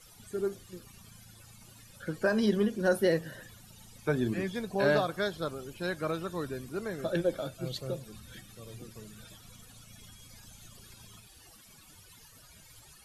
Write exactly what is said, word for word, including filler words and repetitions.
Şöyle kırk tane yirmilik mi nasıl yani? Benzin koydu evet. Arkadaşlar. Şeye garaja koydu değil mi Emir? Aynen kalktım evet, çıktım. Garaja koydu.